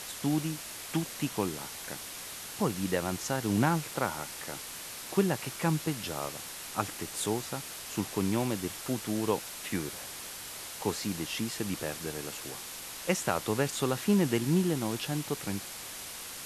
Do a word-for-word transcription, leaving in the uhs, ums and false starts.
studi tutti con l'H. Poi vide avanzare un'altra H, quella che campeggiava, altezzosa, sul cognome del futuro Führer. Così decise di perdere la sua. È stato verso la fine del millenovecentotrenta.